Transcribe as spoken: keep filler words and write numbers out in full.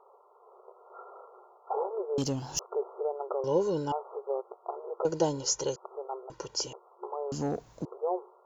Верю, что сиреноголовый нас зовет. Он никогда не встретится нам на пути. Мы его убьем